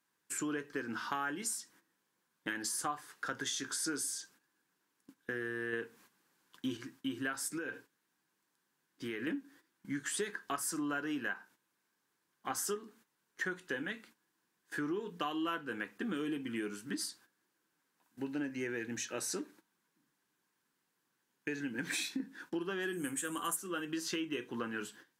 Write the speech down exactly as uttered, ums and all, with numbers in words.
suretlerin halis, yani saf, katışıksız, e, ihlaslı diyelim, yüksek asıllarıyla, asıl kök demek, furu dallar demek değil mi? Öyle biliyoruz biz. Burada ne diye verilmiş asıl? Verilmemiş. Burada verilmemiş ama asıl hani biz şey diye kullanıyoruz.